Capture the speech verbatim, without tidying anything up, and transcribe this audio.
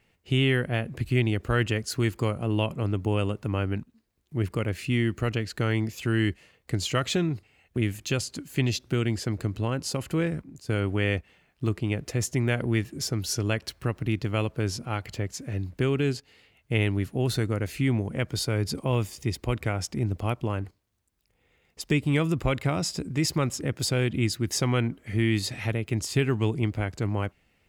Here at Pecunia Projects, we've got a lot on the boil at the moment. We've got a few projects going through construction. We've just finished building some compliance software, so we're looking at testing that with some select property developers, architects and builders. And we've also got a few more episodes of this podcast in the pipeline. Speaking of the podcast, this month's episode is with someone who's had a considerable impact on my